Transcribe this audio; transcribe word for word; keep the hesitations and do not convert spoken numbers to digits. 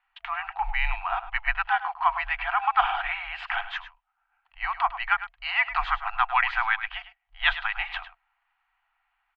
रेस्टुरेन्टको मेनुमा विविधताको कमी देखेर म त हरेस खान्छु। यो त विगत एक दशक भन्दा बढी समयदेखि यस्तै नै छ।